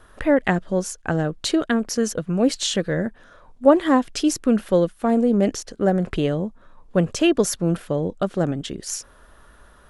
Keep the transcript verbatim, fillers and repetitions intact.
Pared apples allow two ounces of moist sugar, one half teaspoonful of finely minced lemon peel, one tablespoonful of lemon juice.